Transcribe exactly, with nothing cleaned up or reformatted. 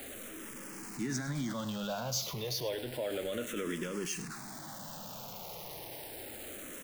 یه زن ایرانیوله هست تونست وارد پارلمان فلوریدا بشه.